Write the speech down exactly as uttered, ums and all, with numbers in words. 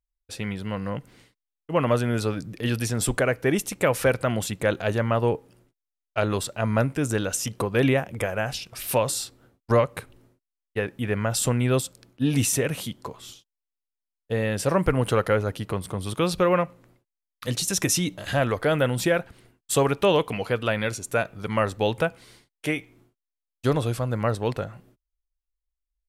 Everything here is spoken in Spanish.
sí mismo, ¿no? Bueno, más bien eso, ellos dicen, su característica oferta musical ha llamado a los amantes de la psicodelia, garage, fuzz, rock y, y demás sonidos lisérgicos. Eh, se rompen mucho la cabeza aquí con, con sus cosas, pero bueno, el chiste es que sí, ajá, lo acaban de anunciar. Sobre todo, como headliners está The Mars Volta, que yo no soy fan de Mars Volta.